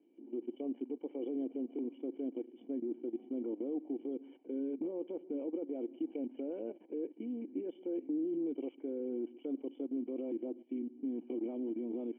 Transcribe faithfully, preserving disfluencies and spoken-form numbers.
dotyczący doposażenia Centrum Kształcenia Praktycznego i Ustawicznego Bełków w nowoczesne obrabiarki C N C i jeszcze inny troszkę sprzęt potrzebny do realizacji programów związanych